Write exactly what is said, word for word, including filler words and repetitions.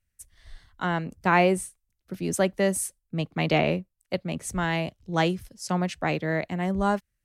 Um, guys, reviews like this make my day. It makes my life so much brighter. And I love